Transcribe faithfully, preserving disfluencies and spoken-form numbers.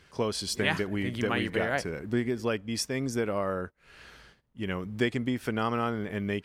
closest thing yeah, that we that we've got right. to it. Because like these things that are, you know, they can be phenomenon and, and they